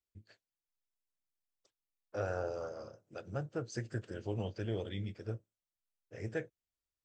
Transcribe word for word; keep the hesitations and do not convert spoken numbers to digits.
آه لما انت مسكت التليفون وقلت لي وريني كده، لقيتك